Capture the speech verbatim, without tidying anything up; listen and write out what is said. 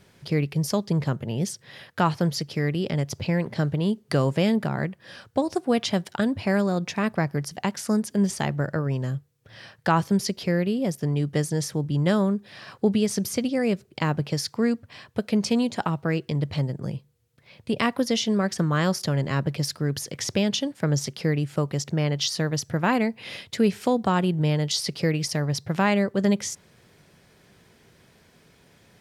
security consulting companies, Gotham Security and its parent company, Go Vanguard, both of which have unparalleled track records of excellence in the cyber arena. Gotham Security, as the new business will be known, will be a subsidiary of Abacus Group, but continue to operate independently. The acquisition marks a milestone in Abacus Group's expansion from a security-focused managed service provider to a full-bodied managed security service provider with an ex-